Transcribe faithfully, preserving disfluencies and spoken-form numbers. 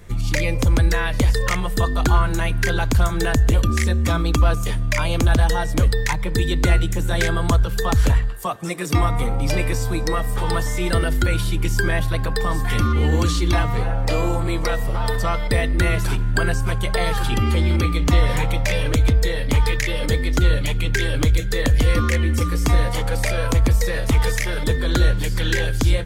She into Minaj, I'ma fuck her all night till I come nothing. Sip got me buzzing, I am not a husband. I could be your daddy cause I am a motherfucker. Fuck niggas mugging, these niggas sweet muff. Put my seed on her face, she get smashed like a pumpkin. Ooh, she love it, do me rougher. Talk that nasty, when I smack your ass cheek. Can you make a dip, make a dip, make a dip, make a dip, make a dip, make a dip, make a dip. Yeah, baby, take a sip, take a sip, take a sip, take a sip. Lick a lip, lick a lips, yeah.